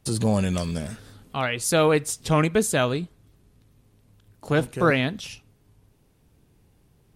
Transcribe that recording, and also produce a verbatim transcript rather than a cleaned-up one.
is going in on there? All right, so it's Tony Baselli, Cliff okay. Branch,